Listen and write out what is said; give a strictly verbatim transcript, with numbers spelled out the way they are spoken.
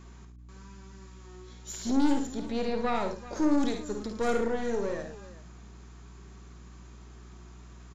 Синский перевал, курица тупорылая.